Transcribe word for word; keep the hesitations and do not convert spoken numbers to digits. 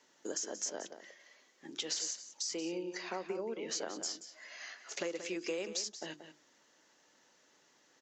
the sad side, and just seeing how the audio sounds. I've played a few games. Uh,